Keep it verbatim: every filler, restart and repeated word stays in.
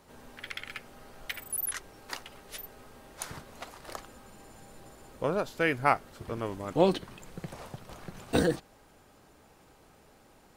Why is that staying hacked? Oh, never mind. Well,